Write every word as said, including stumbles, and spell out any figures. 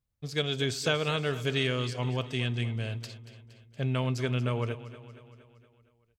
was going to do seven hundred videos on what the ending meant, and no one's going to know what it